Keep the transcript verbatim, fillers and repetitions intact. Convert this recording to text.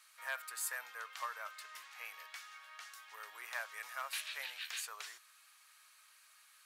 have to send their part out to be painted, where we have in-house painting facility.